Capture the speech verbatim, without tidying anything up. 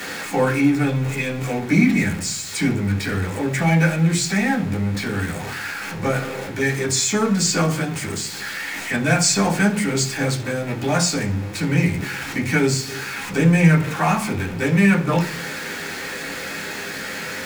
or even in obedience to the material, or trying to understand the material. But they, it served a self-interest. And that self-interest has been a blessing to me, because they may have profited, they may have built